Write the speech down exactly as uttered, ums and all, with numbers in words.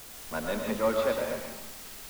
Man nennt mich Old Shatterhand.